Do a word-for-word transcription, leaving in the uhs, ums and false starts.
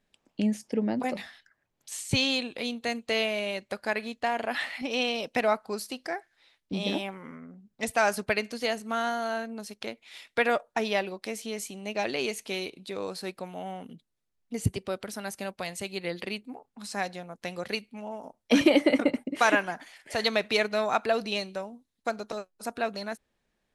Instrumento. Bueno, sí, intenté tocar guitarra, eh, pero acústica. ¿Ya? em, estaba súper entusiasmada, no sé qué, pero hay algo que sí es innegable y es que yo soy como de ese tipo de personas que no pueden seguir el ritmo. O sea, yo no tengo ritmo para nada. O sea, yo me pierdo aplaudiendo cuando todos aplauden